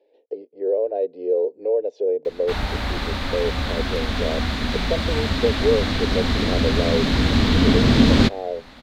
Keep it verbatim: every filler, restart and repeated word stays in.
your own ideal, nor necessarily the most strategic, most high-paying job, but something that works that lets you have a life, that you can have